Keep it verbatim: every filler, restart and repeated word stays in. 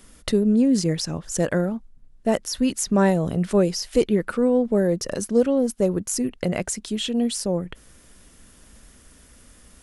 "To amuse yourself," said Earl. That sweet smile and voice fit your cruel words as little as they would suit an executioner's sword.